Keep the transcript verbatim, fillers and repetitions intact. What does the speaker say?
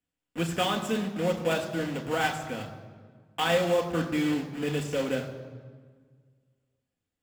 Wisconsin, Northwestern, Nebraska, Iowa, Purdue, Minnesota.